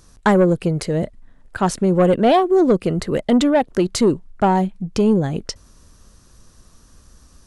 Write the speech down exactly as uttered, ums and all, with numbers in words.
I will look into it. Cost me what it may, I will look into it, and directly, too, by daylight.